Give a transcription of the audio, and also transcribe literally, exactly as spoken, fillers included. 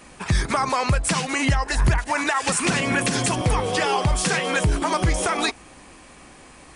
My mama told me all this back when I was nameless. So fuck y'all, I'm shameless. I'ma be something.